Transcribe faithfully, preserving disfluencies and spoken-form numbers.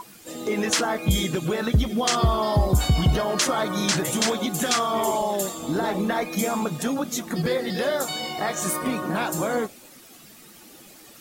In this life, you either will or you won't. We don't try, you either do or you don't. Like Nike, I'ma do what you can bear it up. Actions speak, not words.